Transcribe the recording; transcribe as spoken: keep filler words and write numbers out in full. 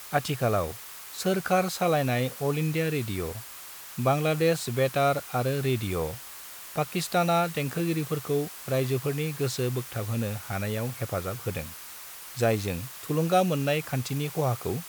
आथिखालाव सोरखार सालायनाय अल इंडिया रेडियो, बांग्लादेश बेतार आरो रेडियो पाकिस्तानआ देंखोगिरिफोरखौ रायजोफोरनि गोसो बोगथाबहोनो हानायाव हेफाजाब होदों, जायजों थुलुंगा मोन्नाय खान्थिनि खहाखौ